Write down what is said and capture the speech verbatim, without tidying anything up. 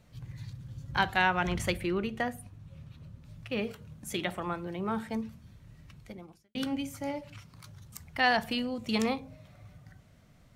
Acá van a ir seis figuritas que se irá formando una imagen. Tenemos el índice. Cada figu tiene